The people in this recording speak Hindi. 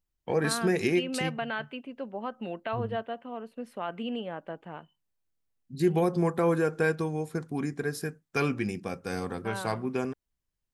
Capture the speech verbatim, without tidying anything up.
और हाँ, इसमें क्योंकि एक मैं चीज। बनाती थी तो बहुत मोटा हो जाता था और उसमें स्वाद ही नहीं आता था। जी बहुत मोटा हो जाता है तो वो फिर पूरी तरह से तल भी नहीं पाता है, और अगर हाँ। साबूदाना